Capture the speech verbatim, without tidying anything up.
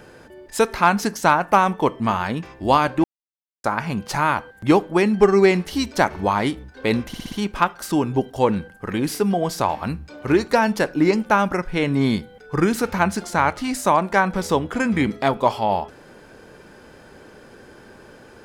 สถานศึกษาตามกฎหมายว่าด้วยศึกษาแห่งชาติยกเว้นบริเวณที่จัดไว้เป็นที่พักส่วนบุคคลหรือสโมสรหรือการจัดเลี้ยงตามประเพณีหรือสถานศึกษาที่สอนการผสมเครื่องดื่มแอลกอฮอล์